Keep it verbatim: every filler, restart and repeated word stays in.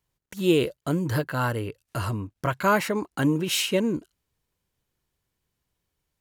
त्ये अन्धकारे अहं प्रकाशम् अन्विष्यन्।